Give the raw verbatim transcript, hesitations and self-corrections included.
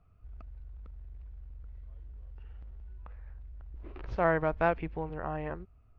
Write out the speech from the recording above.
Sorry about that, people in their I M.